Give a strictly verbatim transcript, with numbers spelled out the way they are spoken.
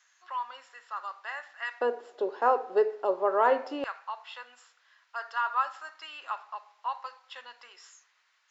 promises our best efforts to help with a variety of options, a diversity of op- opportunities.